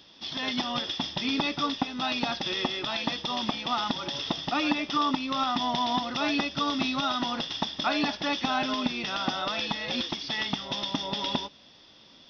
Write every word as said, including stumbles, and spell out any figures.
Señor, dime con quién bailaste, baile conmigo amor, baile conmigo amor, baile conmigo amor, bailaste Carolina, baile y sí señor.